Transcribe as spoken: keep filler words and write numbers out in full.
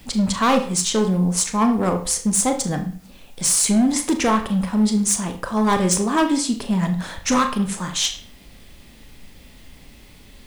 and tied his children with strong ropes, and said to them, "As soon as the Draken comes in sight, call out as loud as you can, 'Drakenflesh!'